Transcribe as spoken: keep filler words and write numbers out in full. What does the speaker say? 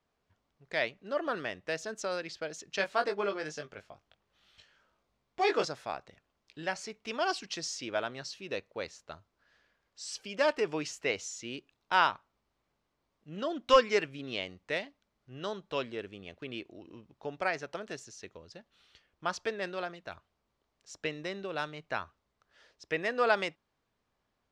Ok? Normalmente, senza risparmiare, cioè fate quello che avete sempre fatto. Poi cosa fate? La settimana successiva, la mia sfida è questa. Sfidate voi stessi a non togliervi niente, non togliervi niente, quindi uh, comprare esattamente le stesse cose, ma spendendo la metà. Spendendo la metà. Spendendo la metà.